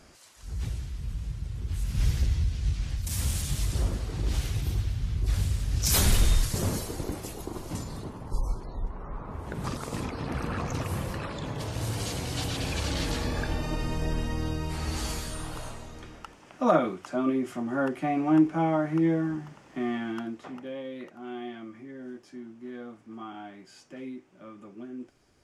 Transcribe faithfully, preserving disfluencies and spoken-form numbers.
Hello, Tony from Hurricane Wind Power here, and today I am here to give my state of the wind